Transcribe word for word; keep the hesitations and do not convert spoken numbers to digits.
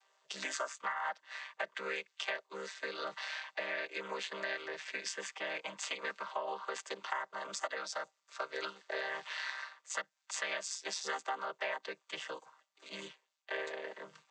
lige så snart, at du ikke kan udfylde øh, emotionelle, fysiske, intime behov hos din partner, så er det jo så farvel. Øh, så så jeg, jeg synes også, der er noget bæredygtighed i, øh,